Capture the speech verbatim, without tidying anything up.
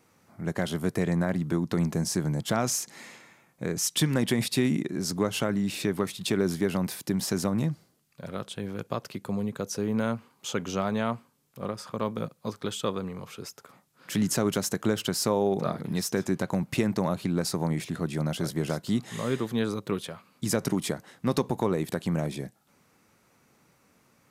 lekarzy weterynarii był to intensywny czas. Z czym najczęściej zgłaszali się właściciele zwierząt w tym sezonie? Raczej wypadki komunikacyjne, przegrzania oraz choroby odkleszczowe mimo wszystko. Czyli cały czas te kleszcze są tak, niestety taką piętą achillesową, jeśli chodzi o nasze tak zwierzaki. Jest. No i również zatrucia. I zatrucia. No to po kolei w takim razie.